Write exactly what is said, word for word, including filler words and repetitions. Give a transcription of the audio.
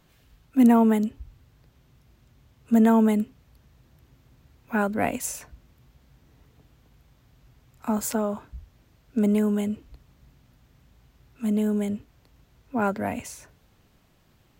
Manoomin, Manoomin, wild rice. Also, Manoomin, Manoomin, wild rice.